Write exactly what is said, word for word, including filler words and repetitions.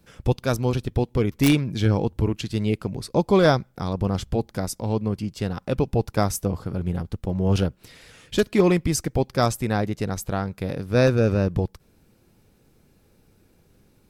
Podcast môžete podporiť tým, že ho odporúčite niekomu z okolia, alebo náš podcast ohodnotíte na Apple Podcastoch, veľmi nám to pomôže. Všetky olympijské podcasty nájdete na stránke w w w bodka